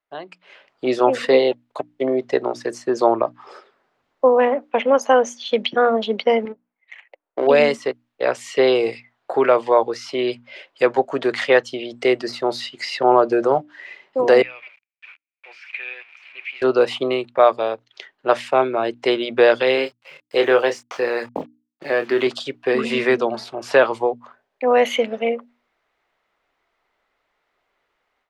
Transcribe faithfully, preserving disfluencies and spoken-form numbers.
cinq, ils ont fait continuité dans cette saison-là. Ouais, franchement, ça aussi, j'ai bien, j'ai bien aimé. Ouais, Et c'est assez cool à voir aussi. Il y a beaucoup de créativité, de science-fiction là-dedans. ouais, D'ailleurs, je pense que l'épisode a fini par euh, la femme a été libérée et le reste euh, euh, de l'équipe euh, vivait dans son cerveau. ouais, c'est vrai.